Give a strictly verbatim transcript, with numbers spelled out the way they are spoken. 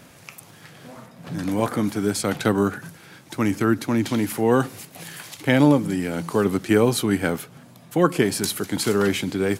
And welcome to this October twenty-third, twenty twenty-four panel of the uh, Court of Appeals. We have four cases for consideration today.